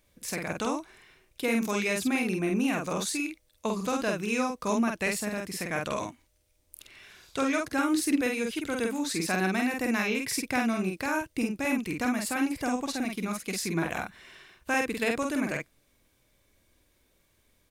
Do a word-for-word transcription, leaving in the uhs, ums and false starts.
τοις εκατό και εμβολιασμένοι με μία δόση ογδόντα δύο κόμμα τέσσερα τοις εκατό. Το lockdown στην περιοχή πρωτευούσης αναμένεται να λήξει κανονικά την Πέμπτη τα μεσάνυχτα όπως ανακοινώθηκε σήμερα. Θα επιτρέπονται μεταξύ